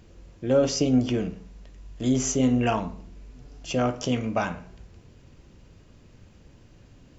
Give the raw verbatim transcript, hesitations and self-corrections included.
Loh Sin Yun, Lee Hsien Loong, Cheo Kim Ban.